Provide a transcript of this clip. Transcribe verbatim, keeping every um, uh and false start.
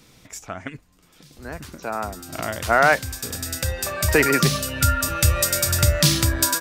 Next time. Next time. All right. All right. Take it easy.